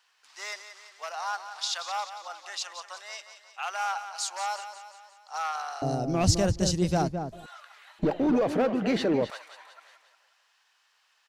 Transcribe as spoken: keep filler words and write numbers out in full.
الدين. والآن الشباب والجيش الوطني على أسوار معسكر التشريفات. يقول أفراد الجيش الوطني